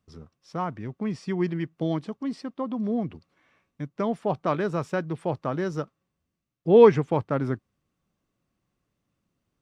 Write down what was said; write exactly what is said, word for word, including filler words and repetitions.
sabe? Eu conhecia o William Pontes, eu conhecia todo mundo. Então, Fortaleza, a sede do Fortaleza, hoje o Fortaleza